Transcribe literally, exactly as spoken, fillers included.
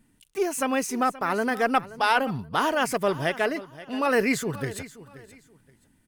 त्यस समय सीमा पालना गर्न बारम्बार असफल भएकाले मलाई रिस उठ्दैछ।